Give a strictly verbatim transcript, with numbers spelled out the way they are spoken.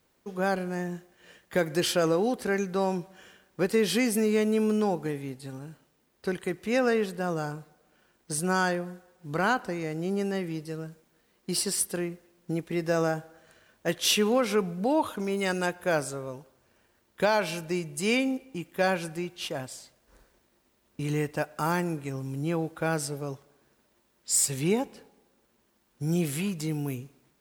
угарная, как дышало утро льдом, в этой жизни я немного видела, только пела и ждала. Знаю, брата я не ненавидела и сестры не предала. Отчего же Бог меня наказывал каждый день и каждый час? Или это ангел мне указывал свет невидимый